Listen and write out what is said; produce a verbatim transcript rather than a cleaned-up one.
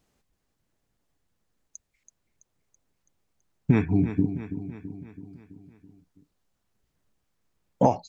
うん、うん、うん。あ、